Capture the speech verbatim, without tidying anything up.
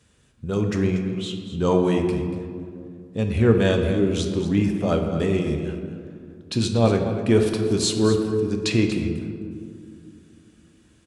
No dreams, no waking, and here, man, here's the wreath I've made. 'Tis not a gift that's worth the taking.